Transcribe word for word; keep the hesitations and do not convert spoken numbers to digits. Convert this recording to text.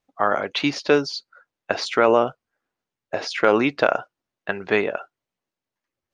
are Artistas, Estrella, Estrellita and Vea.